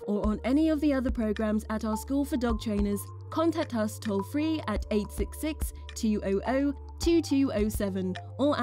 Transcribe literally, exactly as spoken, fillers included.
or on any of the other programs at our School for Dog Trainers, contact us toll free at eight six six, two hundred, two two zero seven or